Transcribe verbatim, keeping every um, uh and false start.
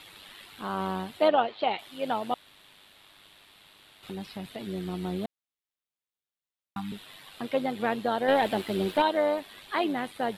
Uh, pero siya, you know, na siya sa inyo mamaya. Um, ang kanyang granddaughter at ang kanyang daughter ay nasa